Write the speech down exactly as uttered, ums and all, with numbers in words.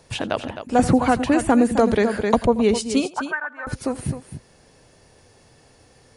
Przedobre. Dla słuchaczy samych dobrych opowieści, radiowców